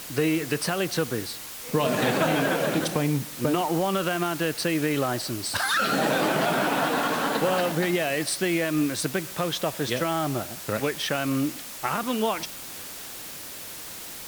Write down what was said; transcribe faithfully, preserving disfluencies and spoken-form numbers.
The, the Teletubbies. Right, OK, can you explain? Ben? Not one of them had a T V licence. Well, yeah, it's the, um, it's the big post office yep. drama, Correct. which um, I haven't watched.